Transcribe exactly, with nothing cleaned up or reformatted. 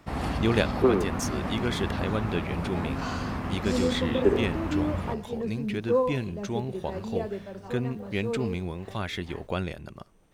有两个关键词，一个是台湾的原住民，一个就是变装皇后。您觉得变装皇后跟原住民文化是有关联的吗？